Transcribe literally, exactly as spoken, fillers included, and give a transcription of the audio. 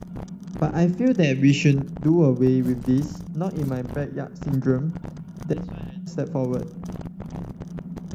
But I feel that we should do away with this not in my backyard syndrome. That's why I step forward.